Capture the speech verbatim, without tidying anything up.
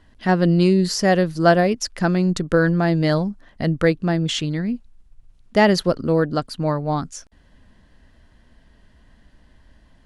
Have a new set of Luddites coming to burn my mill and break my machinery? That is what Lord Luxmore wants.